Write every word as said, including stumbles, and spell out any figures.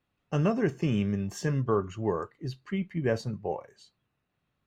Another theme in Simberg's work is prepubescent boys.